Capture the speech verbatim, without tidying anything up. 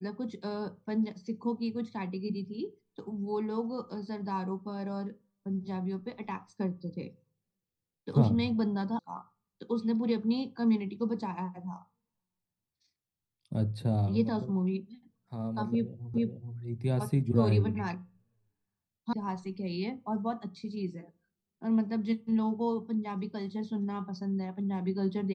मतलब कुछ अ, पंजा सिखों की कुछ कैटेगरी थी, तो वो लोग अ, सरदारों पर और पंजाबियों पे अटैक्स करते थे। तो हाँ। उसमें एक बंदा था, तो उसने पूरी अपनी कम्युनिटी को बचाया था। अच्छा ये था उस मतलब। मूवी में। हाँ काफी मतलब ये हमारे हमारे इतिहास बहुत से ही जुड़ा है स्टोरी ये। बना, हाँ, ऐतिहासिक है ये और बहुत अच्छी चीज है। और मतलब जिन लोगों को पंजाबी कल्चर सुनना पसंद है, पंजाबी कल्चर